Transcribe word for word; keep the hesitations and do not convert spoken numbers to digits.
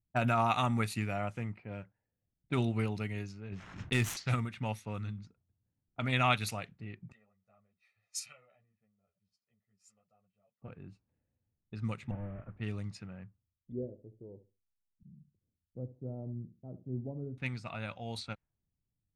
And no, I'm with you there. I think uh, dual wielding is, is is so much more fun, and I mean, I just like de- dealing damage. So anything that just increases my damage output is is much more uh, appealing to me. Yeah, for sure. But um, actually, one of the things that I also